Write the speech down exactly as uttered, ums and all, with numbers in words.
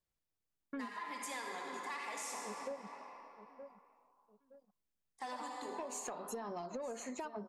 哪怕是见了，比他还小，太少见了。如果是这样，